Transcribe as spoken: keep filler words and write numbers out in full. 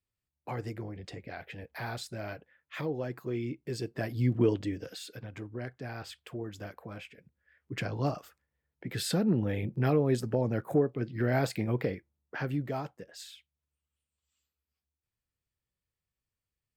are they going to take action? It asks that, how likely is it that you will do this? And a direct ask towards that question, which I love, because suddenly not only is the ball in their court, but you're asking, okay, have you got this?